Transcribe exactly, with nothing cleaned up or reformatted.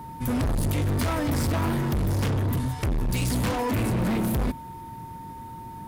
The mosquito starts. These forty